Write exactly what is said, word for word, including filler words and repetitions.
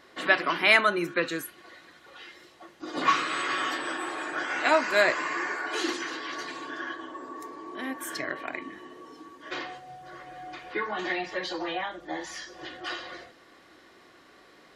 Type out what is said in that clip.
She's about to go ham on these bitches. Oh, good. That's terrifying. You're wondering if there's a way out of this.